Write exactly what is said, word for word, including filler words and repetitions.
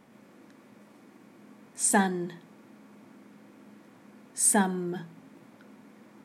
sun, some,